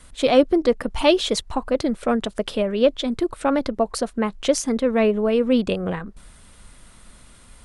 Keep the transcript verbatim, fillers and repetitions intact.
She opened a capacious pocket in front of the carriage and took from it a box of matches and a railway reading lamp.